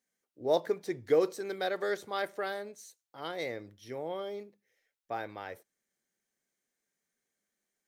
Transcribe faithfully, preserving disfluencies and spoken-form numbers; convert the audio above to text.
Welcome to Goats in the Metaverse, my friends. I am joined by my